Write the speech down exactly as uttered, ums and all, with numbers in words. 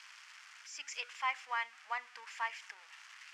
six eight five one one two five two.